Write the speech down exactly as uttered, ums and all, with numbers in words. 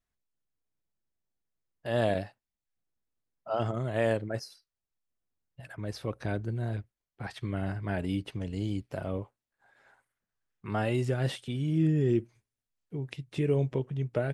É, aham, era mais, era mais focado na parte ma- marítima ali e tal. Mas eu acho que o que tirou um pouco de impacto